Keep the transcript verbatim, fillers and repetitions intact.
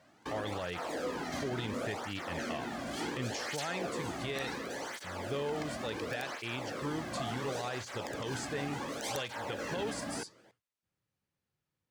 are like forty and fifty and up. And trying to get those, like that age group to utilize the posting, like the posts